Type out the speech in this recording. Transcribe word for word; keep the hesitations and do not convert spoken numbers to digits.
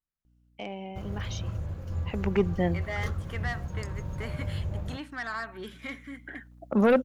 آه المحشي، بحبه ايه جدا. ده، انت كده بت... بت... بتجيلي في ملعبي. برضه